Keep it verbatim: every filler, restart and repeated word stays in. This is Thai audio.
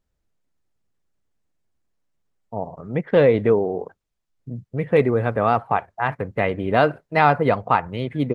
อ๋อไม่เคยดูไม่เคยดูนะครับแต่ว่าพล็อตน่าสนใจดีแล้วแนวสยองขวัญนี่พี่ดู